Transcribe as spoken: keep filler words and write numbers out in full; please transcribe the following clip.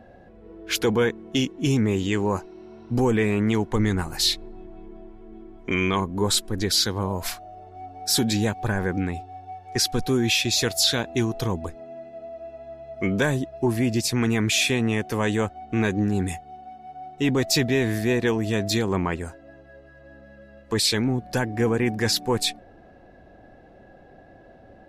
чтобы и имя его более не упоминалось. Но, Господи Саваоф, судья праведный, испытующий сердца и утробы, дай увидеть мне мщение Твое над ними, ибо Тебе верил я дело мое. Посему так говорит Господь: